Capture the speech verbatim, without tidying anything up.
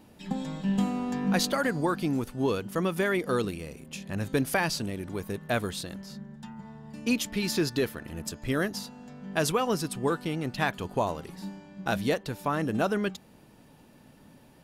I started working with wood from a very early age and have been fascinated with it ever since. Each piece is different in its appearance, as well as its working and tactile qualities. I've yet to find another material